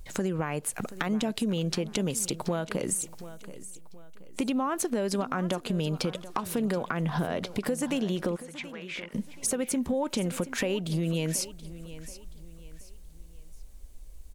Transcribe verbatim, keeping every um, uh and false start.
for the rights of undocumented domestic workers. The demands of those who are undocumented often go unheard because of their legal situation, so it's important for trade unions